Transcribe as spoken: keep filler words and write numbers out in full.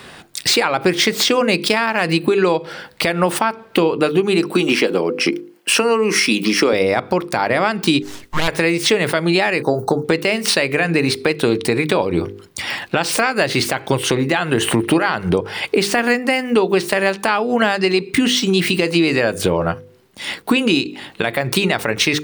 si ha la percezione chiara di quello che hanno fatto dal duemilaquindici ad oggi. Sono riusciti cioè a portare avanti una tradizione familiare con competenza e grande rispetto del territorio. La strada si sta consolidando e strutturando e sta rendendo questa realtà una delle più significative della zona. Quindi la cantina Francesco